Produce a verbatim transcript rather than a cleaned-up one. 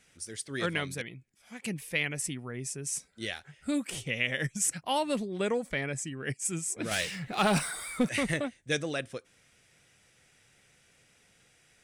There's three or of gnomes, them. I mean. Fucking fantasy races. Yeah. Who cares? All the little fantasy races. Right. Uh, They're the Leadfoot.